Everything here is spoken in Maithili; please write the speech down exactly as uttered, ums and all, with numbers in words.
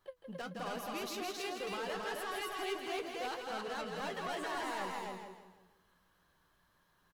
द कॉस्बी शो के दोबारा प्रसारित हुई देख कर हमरा बड़ मजा आया।